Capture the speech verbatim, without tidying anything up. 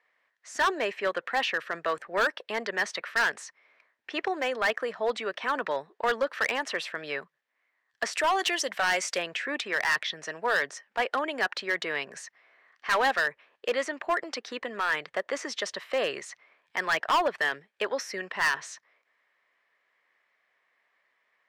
Some may feel the pressure from both work and domestic fronts. People may likely hold you accountable or look for answers from you. Astrologers advise staying true to your actions and words by owning up to your doings. However, it is important to keep in mind that this is just a phase, and like all of them, it will soon pass.